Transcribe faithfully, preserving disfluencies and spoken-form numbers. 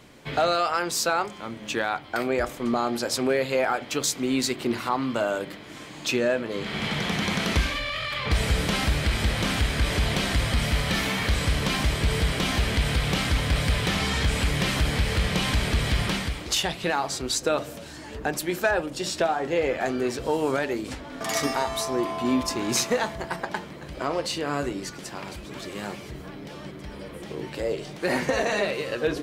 Hello, I'm Sam. I'm Jack. And we are from Malmsets, and we're here at Just Music in Hamburg, Germany. Checking out some stuff. And to be fair, we've just started here and there's already some absolute beauties. How much are these guitars, bloody hell? Okay. Yeah,